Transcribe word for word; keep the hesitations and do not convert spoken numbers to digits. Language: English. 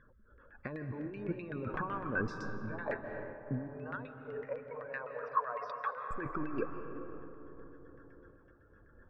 and in believing in the promise that united Abraham with Christ perfectly.